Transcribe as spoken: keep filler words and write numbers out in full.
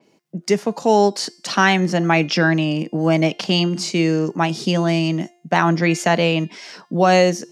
difficult times in my journey when it came to my healing, boundary setting, was